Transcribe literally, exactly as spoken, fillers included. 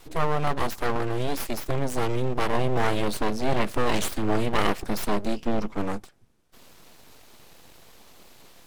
می‌تواند از توانایی سیستم زمین برای مهیاسازی رفاه اجتماعی و اقتصادی دور کند.